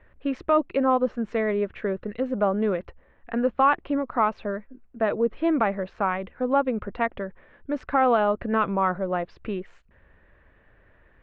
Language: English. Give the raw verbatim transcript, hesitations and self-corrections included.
He spoke in all the sincerity of truth, and Isabel knew it, and the thought came across her that with him by her side, her loving protector, Miss Carlyle could not mar her life's peace.